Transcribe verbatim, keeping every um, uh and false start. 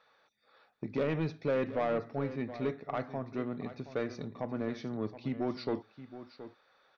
The game is played via a point-and-click, icon-driven interface in combination with keyboard shortcuts.